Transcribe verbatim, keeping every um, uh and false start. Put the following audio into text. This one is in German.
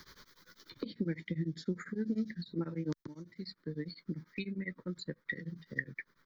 Ich möchte hinzufügen, dass Mario Montis Bericht noch viel mehr Konzepte enthält.